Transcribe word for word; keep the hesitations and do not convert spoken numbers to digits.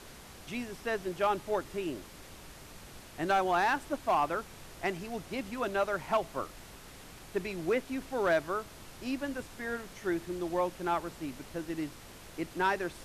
Jesus says in John fourteen, "And I will ask the Father, and he will give you another helper to be with you forever, even the Spirit of truth, whom the world cannot receive, because it is it neither